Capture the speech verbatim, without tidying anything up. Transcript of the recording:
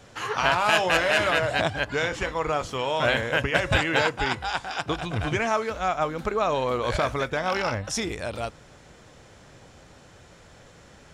Ah, bueno. Yo decía con razón. Eh, V I P, V I P. ¿Tú, tú, tú tienes avión, avión privado? O sea, ¿fletean aviones? Sí, al rato.